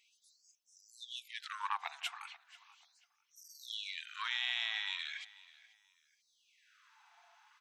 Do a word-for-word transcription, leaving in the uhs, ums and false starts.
Una peninsular. Hoy